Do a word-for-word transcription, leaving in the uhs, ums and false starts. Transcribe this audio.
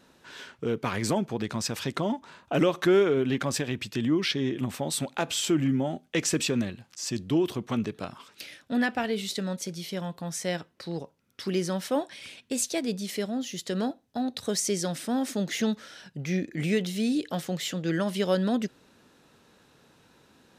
Euh, par exemple pour des cancers fréquents, alors que euh, les cancers épithéliaux chez l'enfant sont absolument exceptionnels. C'est d'autres points de départ. On a parlé justement de ces différents cancers pour tous les enfants. Est-ce qu'il y a des différences justement entre ces enfants en fonction du lieu de vie, en fonction de l'environnement, du